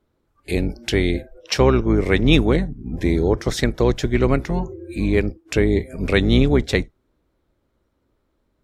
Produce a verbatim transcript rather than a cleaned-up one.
entre Cholgo y Reñihue, de otros ciento ocho kilómetros, y entre Reñihue y Chaitén